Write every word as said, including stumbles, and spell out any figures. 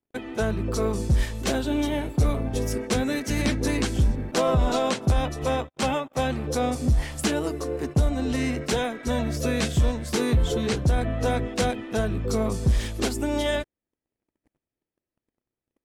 Так далеко, даже не хочется подойти ближе. О, папа, папа, далеко. Стрелы купидона летят, но не слышу, не слышу. Я так, так, так далеко, просто не